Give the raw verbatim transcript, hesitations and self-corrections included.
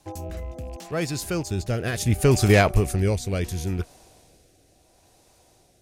Razer's filters don't actually filter the output from the oscillators and the